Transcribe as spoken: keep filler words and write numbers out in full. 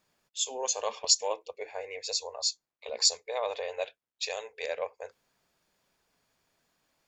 Suur osa rahvast vaatab ühe inimese suunas, kelleks on peatreener Gian Piero Ventura.